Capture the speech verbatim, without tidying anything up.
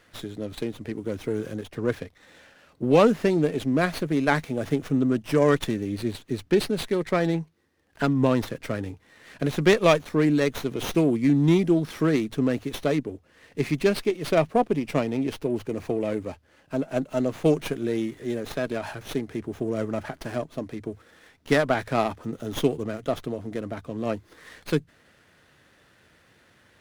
And I've seen some people go through it, and it's terrific. One thing that is massively lacking, I think, from the majority of these is, is business skill training and mindset training. And it's a bit like three legs of a stool. You need all three to make it stable. If you just get yourself property training, your stool's going to fall over. And, and, and unfortunately, you know, sadly, I have seen people fall over, and I've had to help some people get back up and, and sort them out, dust them off and get them back online. So